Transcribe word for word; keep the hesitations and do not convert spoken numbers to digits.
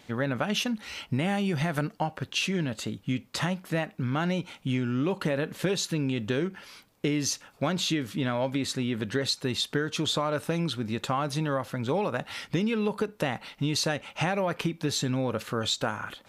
your renovation. Now you have an opportunity. You take that money, you look at it. First thing you do is once you've, you know, obviously you've addressed the spiritual side of things with your tithes and your offerings, all of that, then you look at that and you say, how do I keep this in order for a start?